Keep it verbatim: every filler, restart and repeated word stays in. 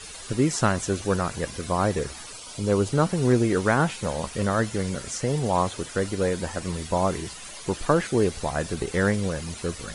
But these sciences were not yet divided, and there was nothing really irrational in arguing that the same laws which regulated the heavenly bodies were partially applied to the erring limbs or brain.